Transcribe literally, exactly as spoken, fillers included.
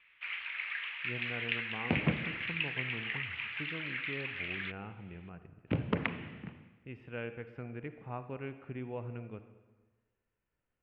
옛날에는 마음껏 실컷 먹었는데 지금 이게 뭐냐 하며 말입니다. 이스라엘 백성들이 과거를 그리워하는 것,